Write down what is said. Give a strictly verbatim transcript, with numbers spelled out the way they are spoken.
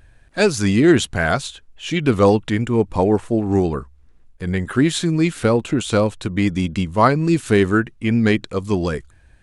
As the years passed, she developed into a powerful ruler, and increasingly felt herself to be the divinely favored inmate of the lake.